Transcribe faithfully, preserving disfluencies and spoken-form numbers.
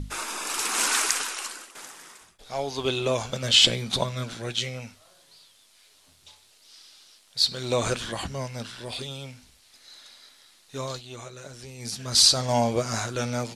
أعوذ بالله من الشيطان الرجيم. بسم الله الرحمن الرحيم. يا أيها العزيز مسنا وأهلنا